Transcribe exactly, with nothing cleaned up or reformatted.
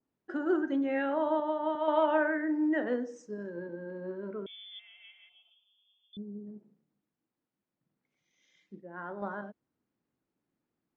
그녀를 갈라